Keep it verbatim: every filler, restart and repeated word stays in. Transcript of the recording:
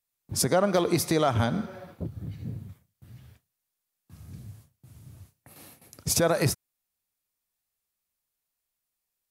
Sekarang kalau istilahan, secara istilah